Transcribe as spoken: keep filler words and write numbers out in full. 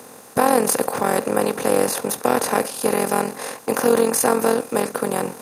Valens acquired many players from Spartak Yerevan, including Samvel Melkonyan.